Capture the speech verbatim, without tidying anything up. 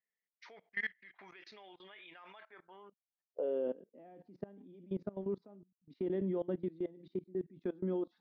çok büyük bir kuvvetin olduğuna inanmak ve bunun e, eğer ki sen iyi bir insan olursan bir şeylerin yoluna gireceğini, bir şekilde bir çözüm yolu